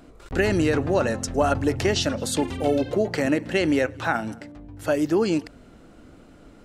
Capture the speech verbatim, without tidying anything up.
Premier Wallet waa application cusub oo uu ku keenay Premier Bank. Faa'iidooyin